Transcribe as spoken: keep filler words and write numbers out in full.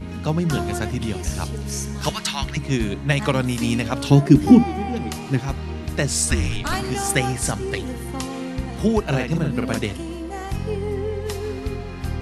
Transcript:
ก็ไม่เหมือนกันซะทีเดียวนะครับคำว่า talk นี่คือในกรณีนี้นะครับ talk คือพูดเรื่องนะครับแต่ say คือ say something พูดอะไรที่มันเป็นประเด็น